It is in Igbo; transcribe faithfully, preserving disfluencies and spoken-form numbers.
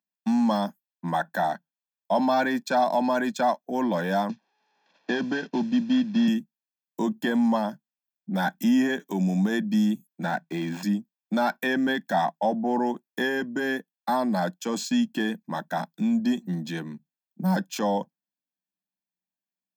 mma maka ọmarịcha ọmarịcha ụlọ ya, ebe obibi dị oke mma na ihe omume dị n'ezi na-eme ka ọ bụrụ ebe a na-achọsi ike maka ndị njem na-achọ